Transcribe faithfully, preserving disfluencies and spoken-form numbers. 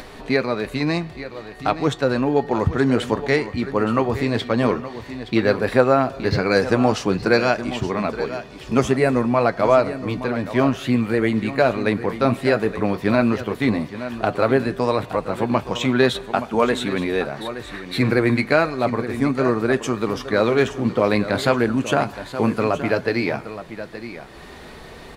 Tierra de Cine apuesta de nuevo por los premios Forqué y por el nuevo cine español, y desde Geda les agradecemos su entrega y su gran apoyo. No sería normal acabar mi intervención sin reivindicar la importancia de promocionar nuestro cine a través de todas las plataformas posibles, actuales y venideras, sin reivindicar la protección de los derechos de los creadores junto a la incansable lucha contra la piratería.